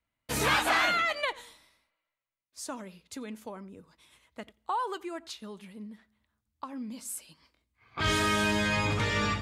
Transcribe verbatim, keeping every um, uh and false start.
Susan! Sorry to inform you that all of your children are missing.